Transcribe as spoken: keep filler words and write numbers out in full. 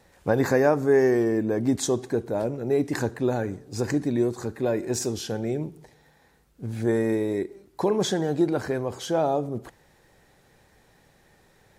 ואני חייב להגיד סוד קטן, אני הייתי חקלאי, זכיתי להיות חקלאי עשר שנים, וכל מה שאני אגיד לכם עכשיו,